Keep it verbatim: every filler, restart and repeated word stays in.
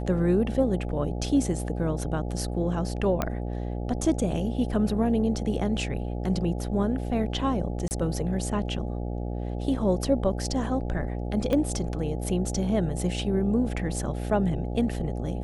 The rude village boy teases the girls about the schoolhouse door, but today he comes running into the entry and meets one fair child disposing her satchel. He holds her books to help her, and instantly it seems to him as if she removed herself from him infinitely.